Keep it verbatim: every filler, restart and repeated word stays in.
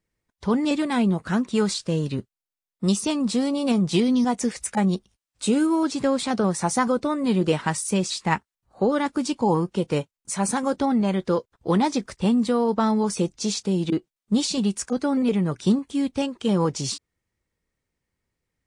トンネル内の換気をしている。にせんじゅうにねんじゅうにがつふつかに中央自動車道笹子トンネルで発生した崩落事故を受けて笹子トンネルと同じく天井板を設置している西律子トンネルの緊急点検を実施。